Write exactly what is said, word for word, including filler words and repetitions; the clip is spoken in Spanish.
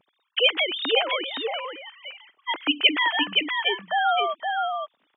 ¿Qué energía voy a hacer? Así que nada, que nada.